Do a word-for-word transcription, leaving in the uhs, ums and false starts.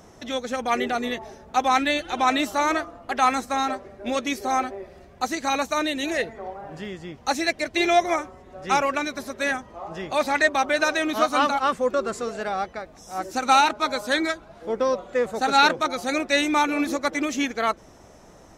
जो कुछ अबानी डानी ने अबानी अबानीस्तान अडानिस्तान मोदीस्तान असी खालिस्तानी नहीं गए जी जी असी तो किरती लोग वा आ रोडां दे सत्ते आ और साडे बाबे दादे उन्नीस सौ सत्तर आ फोटो दसो जरा सरदार भगत सिंह फोटो ते सरदार भगत सिंह नूं तेईस मार्च उन्नीस सौ इकत्ती नूं शहीद करा